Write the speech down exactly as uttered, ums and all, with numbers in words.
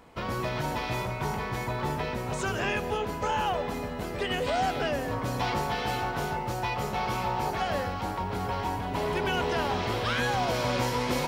I said, hey, Bull Brown, can you hear me? Hey, give me a down.